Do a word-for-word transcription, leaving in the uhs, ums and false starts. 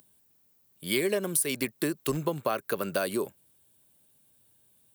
ஏளனம் செய்திட்டு துன்பம் பார்க்க வந்தாயோ?